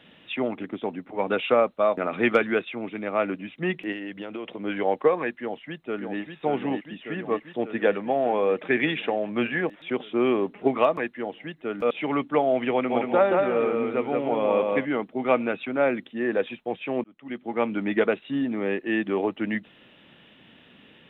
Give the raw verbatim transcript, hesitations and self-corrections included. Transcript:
en quelque sorte du pouvoir d'achat par la réévaluation générale du SMIC et bien d'autres mesures encore. Et puis ensuite, les cent jours qui suivent sont également euh, très riches en mesures sur ce programme. Et puis ensuite, euh, sur le plan environnemental, euh, nous avons euh, prévu un programme national qui est la suspension de tous les programmes de méga-bassines et, et de retenue